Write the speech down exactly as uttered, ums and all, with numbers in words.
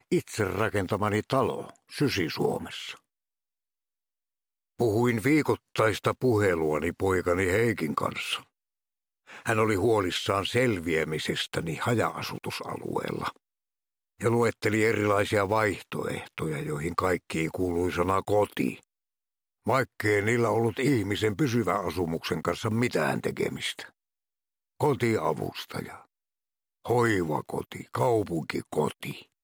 itse rakentamani talo Sysi-Suomessa. Puhuin viikoittaista puheluani poikani Heikin kanssa. Hän oli huolissaan selviämisestäni haja-asutusalueella ja luetteli erilaisia vaihtoehtoja, joihin kaikkiin kuului sana koti, vaikkei niillä ollut ihmisen pysyvän asumuksen kanssa mitään tekemistä. Kotiavustaja, hoivakoti, kaupunkikoti.